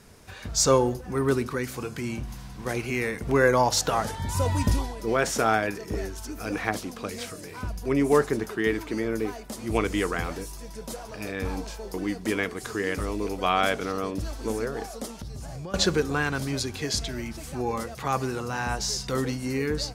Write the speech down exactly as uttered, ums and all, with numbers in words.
So we're really grateful to be right here where it all started. The West Side is an unhappy place for me. When you work in the creative community, you want to be around it. And we've been able to create our own little vibe in our own little area. Much of Atlanta music history for probably the last thirty years